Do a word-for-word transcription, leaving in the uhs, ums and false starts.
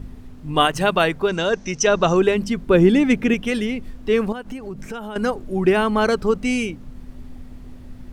माझ्या बायकोनं तिच्या बाहुल्यांची पहिली विक्री केली तेव्हा ती उत्साहानं उड्या मारत होती.